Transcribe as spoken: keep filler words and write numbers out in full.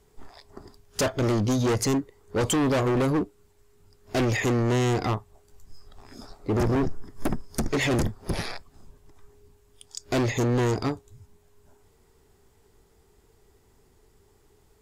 تقليدية وتوضع له الحناء. يبقى الحناء الحناء